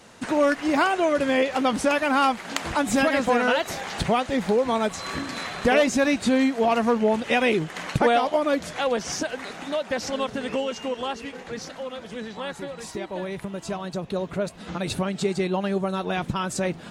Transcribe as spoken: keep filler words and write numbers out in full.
Gord, you hand over to me in the second half. And twenty-four minutes. twenty-four minutes. Derry City two, Waterford one. Eddie, pick well, that one out. It was uh, not dissimilar to the goal he scored last week. It was, oh, it was with his left foot. Step away from the challenge of Gilchrist, and he's found J J Lunny over on that left hand side.